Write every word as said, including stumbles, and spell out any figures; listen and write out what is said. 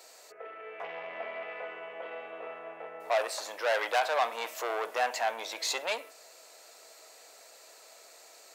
Hi, this is Andrea Ridato. I'm here for Downtown Music Sydney.